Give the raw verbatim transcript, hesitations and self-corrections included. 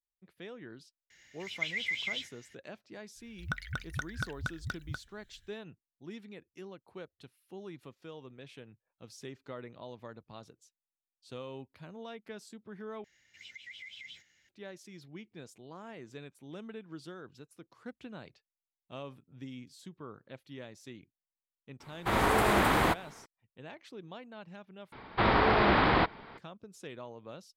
failures or financial crisis, the F D I C, its resources could be stretched thin, leaving it ill-equipped to fully fulfill the mission of safeguarding all of our deposits. So, kind of like a superhero, F D I C's weakness lies in its limited reserves. It's the kryptonite of the super F D I C. In times of stress, it actually might not have enough to compensate all of us